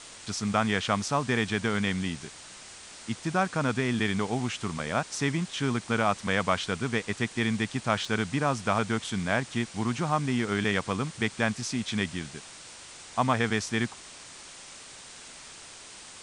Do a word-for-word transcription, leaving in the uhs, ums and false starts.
açısından yaşamsal derecede önemliydi. İktidar kanadı ellerini ovuşturmaya, sevinç çığlıkları atmaya başladı ve eteklerindeki taşları biraz daha döksünler ki, vurucu hamleyi öyle yapalım, beklentisi içine girdi. Ama hevesleri